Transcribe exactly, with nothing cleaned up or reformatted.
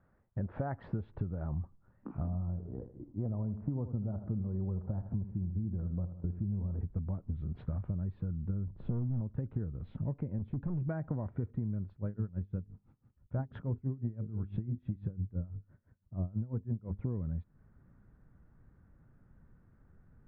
and fax this to them. Uh, you know, and she wasn't that familiar with fax machines either, but uh, she knew how to hit the buttons and stuff. And I said, uh, so, you know, take care of this. Okay, and she comes back about fifteen minutes later, and I said, fax go through? Do you have the receipt? She said, uh, uh, no, it didn't go through. And I